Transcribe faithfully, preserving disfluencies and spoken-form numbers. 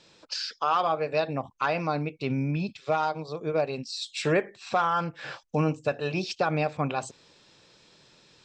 Aber wir werden noch einmal mit dem Mietwagen so über den Strip fahren und uns das Lichtermeer von Las